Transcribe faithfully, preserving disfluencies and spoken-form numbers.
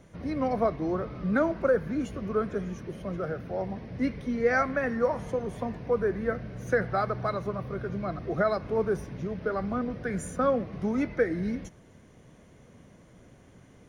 inovadora, não prevista durante as discussões da reforma e que é a melhor solução que poderia ser dada para a Zona Franca de Manaus. O relator decidiu pela manutenção do I P I